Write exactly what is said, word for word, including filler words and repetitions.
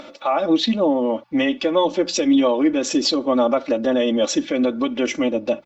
Ah, aussi, là, on... mais comment on fait pour s'améliorer? Ben, c'est ça qu'on embarque là-dedans, la M R C, fait notre bout de chemin là-dedans.